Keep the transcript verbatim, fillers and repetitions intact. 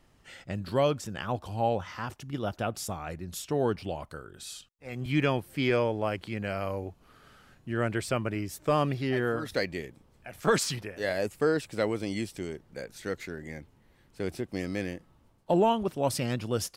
And drugs and alcohol have to be left outside in storage lockers. And you don't feel like, you know, you're under somebody's thumb here? At first I did. At first you did? Yeah, at first, because I wasn't used to it, that structure again. So it took me a minute. Along with Los Angeles